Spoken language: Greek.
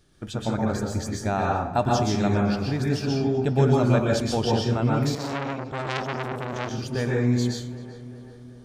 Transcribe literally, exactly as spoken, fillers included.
Βλέπεις ακόμα και τα στατιστικά από τους εγγεγραμμένους χρήστες σου και μπορείς να βλέπεις πόσοι έχουν ανοίξει. Στους